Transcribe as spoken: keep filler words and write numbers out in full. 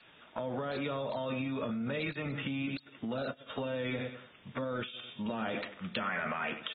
All right, y'all, all you amazing peeps, let's play Burst Like Dynamite.